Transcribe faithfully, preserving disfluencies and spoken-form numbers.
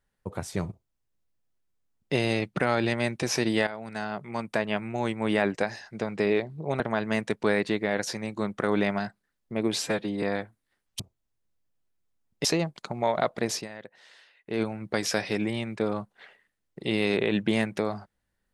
ocasión. Eh, probablemente sería una montaña muy, muy alta, donde uno normalmente puede llegar sin ningún problema. Me gustaría, sí, como apreciar eh, un paisaje lindo, eh, el viento.